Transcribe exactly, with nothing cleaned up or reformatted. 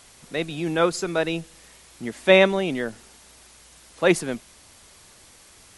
Maybe you know somebody in your family, in your place of employment,